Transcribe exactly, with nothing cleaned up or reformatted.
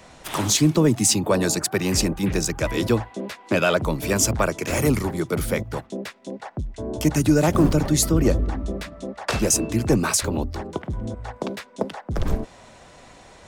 Con ciento veinticinco años de experiencia en tintes de cabello, me da la confianza para crear el rubio perfecto, que te ayudará a contar tu historia y a sentirte más como tú.